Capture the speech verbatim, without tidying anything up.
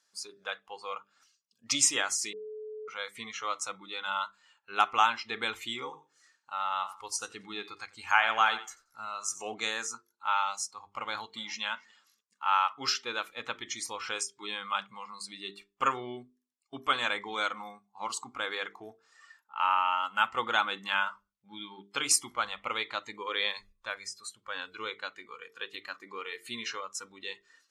musieť dať pozor. gé cé asi, že finišovať sa bude na La Planche de Belleville a v podstate bude to taký highlight z Vogez a z toho prvého týždňa a už teda v etape číslo šesť budeme mať možnosť vidieť prvú úplne regulérnu horskú previerku a na programe dňa budú tri stúpania prvej kategórie, takisto stúpania druhej kategórie, tretej kategórie. Finišovať sa bude